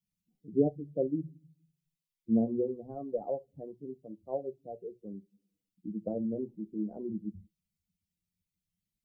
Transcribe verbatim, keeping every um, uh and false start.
Sie hat sich verliebt in einen jungen Herrn, der auch kein Kind von Traurigkeit ist, und die beiden Menschen fingen an, die